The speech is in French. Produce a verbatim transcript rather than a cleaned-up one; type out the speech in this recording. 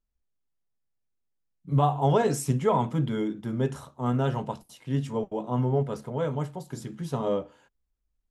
Bah, en vrai, c'est dur un peu de, de mettre un âge en particulier, tu vois, ou un moment, parce qu'en vrai, moi, je pense que c'est plus un.